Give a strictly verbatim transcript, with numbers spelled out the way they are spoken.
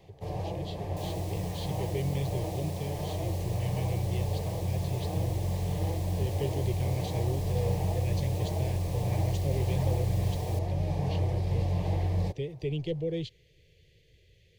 Si, si, si, si bevem més del compte, si fumem en ambients tancats i estem eh, perjudicant la salut de, de la gent que està, de la nostra vivenda o de la nostra entorn, o sigui que te, tenim que veure